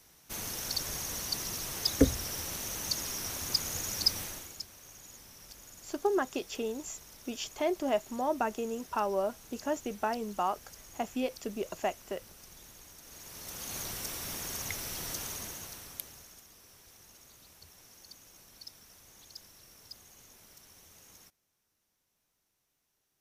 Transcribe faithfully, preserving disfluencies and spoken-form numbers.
Supermarket chains, which tend to have more bargaining power because they buy in bulk, have yet to be affected.